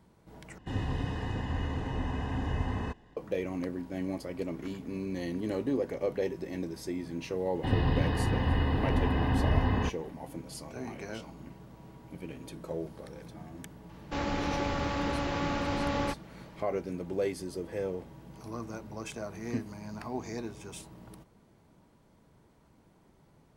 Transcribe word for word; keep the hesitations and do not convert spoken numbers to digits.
Update on everything once I get them eaten, and you know, do like an update at the end of the season, show all the holdback stuff. Might take them outside and show them off in the sun. There you go. Or something, if it ain't too cold by that time. It's hotter than the blazes of hell. I love that blushed out head, man. The whole head is just